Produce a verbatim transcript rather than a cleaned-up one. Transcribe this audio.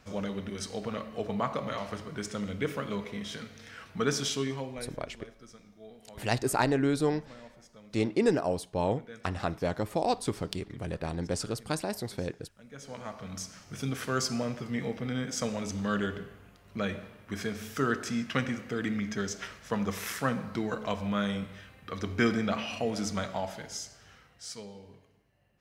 What I would do is open up, open back up my office, but this time in a different location. But this to show you how life, zum Beispiel. Life doesn't go. Vielleicht ist eine Lösung, den Innenausbau an Handwerker vor Ort zu vergeben, weil er da ein besseres Preis-Leistungs-Verhältnis hat. And guess what happens? Within the first month of me opening it, someone is murdered, like within thirty, twenty to thirty meters from the front door of my of the building that houses my office. So